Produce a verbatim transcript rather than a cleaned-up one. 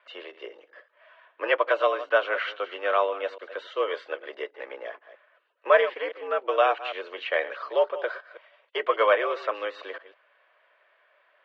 денег. Мне показалось даже, что генералу несколько совестно глядеть на меня. Марья Филипповна была в чрезвычайных хлопотах и поговорила со мной слегка.